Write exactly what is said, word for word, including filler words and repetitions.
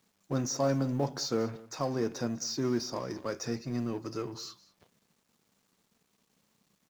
When Simon mocks her, Tally attempts suicide by taking an overdose.